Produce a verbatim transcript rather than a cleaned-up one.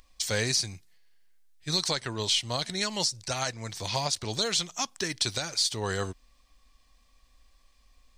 face, and he looked like a real schmuck, and he almost died and went to the hospital. There's an update to that story over